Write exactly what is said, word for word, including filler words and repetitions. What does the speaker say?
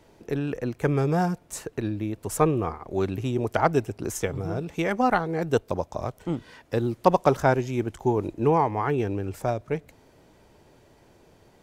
الكمامات اللي تصنع واللي هي متعددة الاستعمال هي عبارة عن عدة طبقات. م. الطبقة الخارجية بتكون نوع معين من الفابريك